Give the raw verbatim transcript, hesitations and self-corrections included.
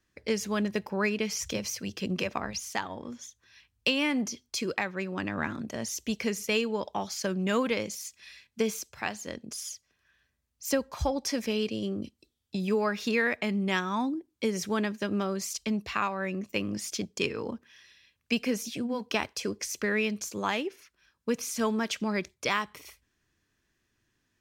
is one of the greatest gifts we can give ourselves and to everyone around us, because they will also notice this presence. So cultivating your here and now is one of the most empowering things to do, because you will get to experience life with so much more depth.